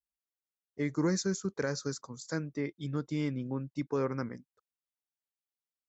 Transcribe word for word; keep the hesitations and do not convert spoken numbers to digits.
El grueso de su trazo es constante y no tiene ningún tipo de ornamento.